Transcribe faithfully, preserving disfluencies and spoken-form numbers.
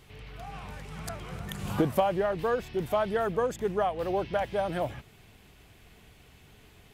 Good five-yard burst, good five-yard burst, good route. Way to work back downhill.